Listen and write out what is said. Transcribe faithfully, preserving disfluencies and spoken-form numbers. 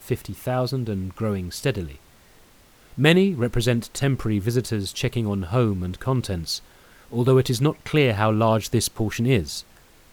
fifty thousand and growing steadily. Many represent temporary visitors checking on home and contents, although it is not clear how large this portion is.